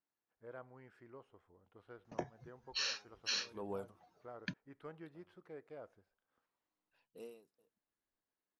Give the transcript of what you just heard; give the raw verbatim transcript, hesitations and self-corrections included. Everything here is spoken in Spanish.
Era muy filósofo, entonces nos metía un poco en la filosofía Lo oriental. bueno. Claro. ¿Y tú en Jiu-Jitsu qué, qué haces? Eh,